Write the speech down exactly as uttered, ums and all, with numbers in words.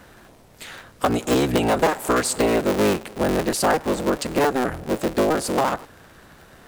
On the evening of that first day of the week, when the disciples were together with the doors locked,